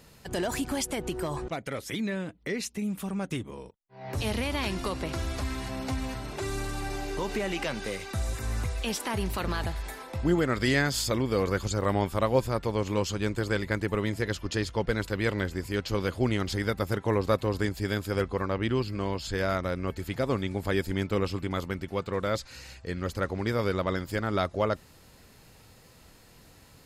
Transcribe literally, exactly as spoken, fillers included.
Patológico estético. Patrocina este informativo. Herrera en COPE. COPE Alicante. Estar informado. Muy buenos días, saludos de José Ramón Zaragoza a todos los oyentes de Alicante y provincia que escuchéis COPE en este viernes dieciocho de junio. Enseguida te acerco los datos de incidencia del coronavirus. No se ha notificado ningún fallecimiento en las últimas veinticuatro horas en nuestra comunidad de la Valenciana, la cual